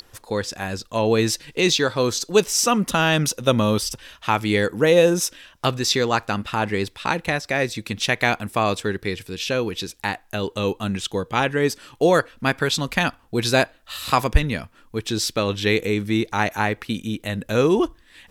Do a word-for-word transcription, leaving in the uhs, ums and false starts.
Of course, as always, is your host with sometimes the most, Javier Reyes of this here Locked On Padres podcast. Guys, you can check out and follow the Twitter page for the show, which is at LO underscore Padres, or my personal account, which is at Javapino, which is spelled J A V I I P E N O.